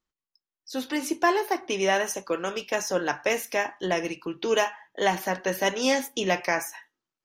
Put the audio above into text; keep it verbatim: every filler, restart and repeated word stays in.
Sus principales actividades económicas son la pesca, la agricultura, las artesanías y la caza.